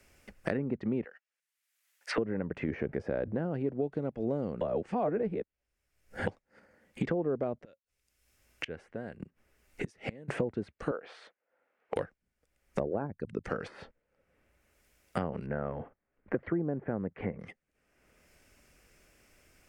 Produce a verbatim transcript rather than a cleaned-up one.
I didn't get to meet her. Soldier number two shook his head. No, he had woken up alone. How far did I hit? He told her about the... Just then, his hand felt his purse. Or the lack of the purse. Oh no. The three men found the king.